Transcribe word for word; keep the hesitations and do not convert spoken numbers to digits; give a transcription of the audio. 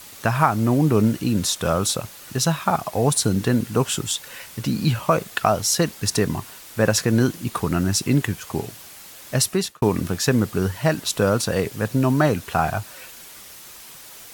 der har nogenlunde ens størrelser, ja, så har årstiden den luksus, at de i høj grad selv bestemmer, hvad der skal ned i kundernes indkøbskurv. Er spidskålen for eksempel blevet halv størrelse af, hvad den normalt plejer,